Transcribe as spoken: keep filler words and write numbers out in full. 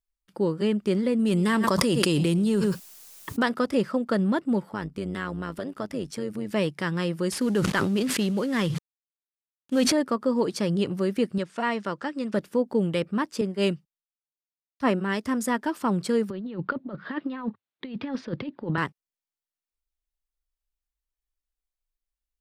của game Tiến lên miền Nam có thể kể đến như bạn có thể không cần mất một khoản tiền nào mà vẫn có thể chơi vui vẻ cả ngày với xu được tặng miễn phí mỗi ngày. Người chơi có cơ hội trải nghiệm với việc nhập vai vào các nhân vật vô cùng đẹp mắt trên game. Thoải mái tham gia các phòng chơi với nhiều cấp bậc khác nhau, tùy theo sở thích của bạn.